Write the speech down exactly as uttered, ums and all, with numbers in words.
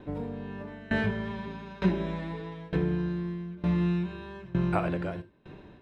Aalagaan.